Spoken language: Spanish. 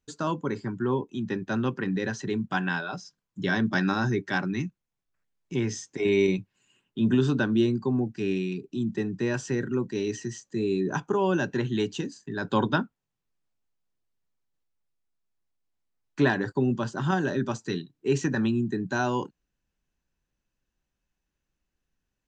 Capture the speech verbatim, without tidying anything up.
He estado, por ejemplo, intentando aprender a hacer empanadas, ya empanadas de carne. Este, incluso también como que intenté hacer lo que es este, ¿has probado la tres leches, la torta? Claro, es como un pastel, ajá, la- el pastel. Ese también he intentado.